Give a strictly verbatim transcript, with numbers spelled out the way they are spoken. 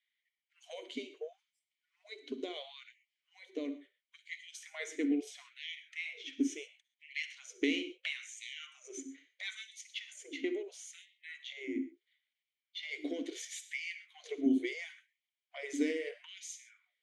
rock and roll muito da hora, muito da hora. Por que você é mais revolucionário, entende? Tipo assim, letras bem pensadas, assim, pesado no sentido assim, de revolução, né? De, de contra-sistema, contra-governo, mas é, nossa,